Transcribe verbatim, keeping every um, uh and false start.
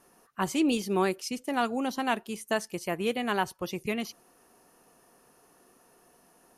Asimismo, existen algunos anarquistas que se adhieren a las posiciones